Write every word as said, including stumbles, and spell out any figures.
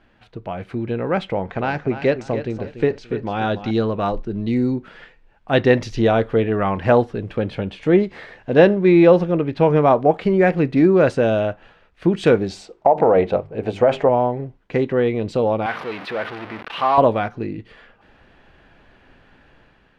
to buy food in a restaurant? Can I actually get something that fits with my ideal about the new identity I created around health in twenty twenty-three? And then we also going to be talking about what can you actually do as a food service operator, if it's restaurant, catering, and so on, actually to actually be part of actually